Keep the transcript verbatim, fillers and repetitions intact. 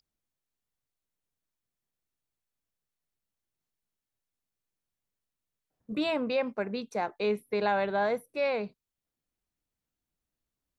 Bien, bien, por dicha. Este, la verdad es que